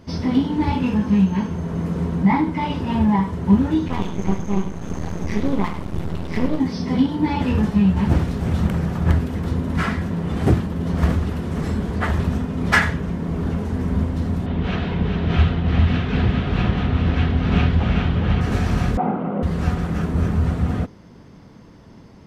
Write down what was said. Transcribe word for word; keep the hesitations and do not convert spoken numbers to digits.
スクリーン前でございます。南海線はお乗り換えください。次は次のスクリーン前でございます。